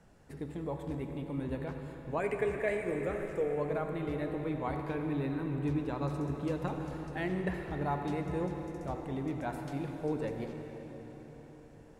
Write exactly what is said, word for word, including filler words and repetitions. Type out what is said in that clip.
Description box में देखने को मिल जाएगा। वाइट कलर का ही होगा, तो अगर आपने लेना है तो भाई वाइट कलर में लेना, मुझे भी ज़्यादा सूट किया था एंड अगर आप लेते हो तो आपके लिए भी बेस्ट डील हो जाएगी।